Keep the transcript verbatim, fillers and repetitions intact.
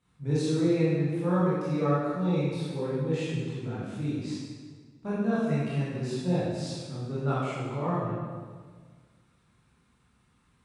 Misery and infirmity are claims for admission to that feast, but nothing can dispense from the nuptial garment.